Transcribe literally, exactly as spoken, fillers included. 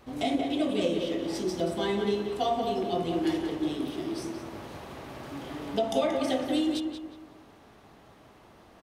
and innovation since the founding of the United Nations. The court is a free